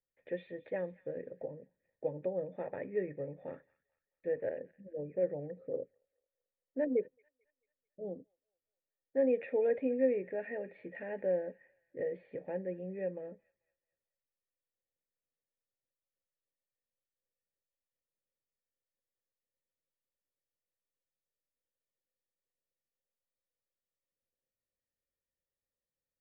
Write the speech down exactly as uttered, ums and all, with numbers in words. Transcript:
就是这样子的一个广广东文化吧，粤语文化，对的，有一个融合。那你嗯，那你除了听粤语歌，还有其他的呃喜欢的音乐吗？